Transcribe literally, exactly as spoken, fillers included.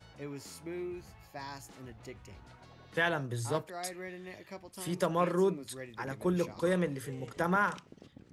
It was smooth, fast, and addicting. فعلا بالظبط في تمرد على كل القيم اللي في المجتمع